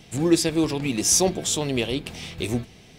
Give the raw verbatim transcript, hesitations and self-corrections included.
Vous le savez, aujourd'hui, il est cent pour cent numérique et vous